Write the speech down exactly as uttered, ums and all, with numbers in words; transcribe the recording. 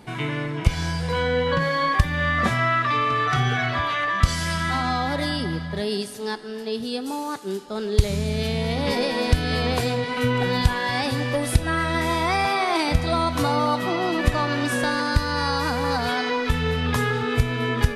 ស្ងាត់នេះមាត់ទន្លេលែងពូស្នេហ៍ធ្លាប់មកកំសាន្ត